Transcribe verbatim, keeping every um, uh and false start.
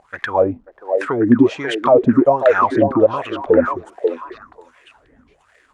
until they threw the disused part of the Ark House into a modern portion.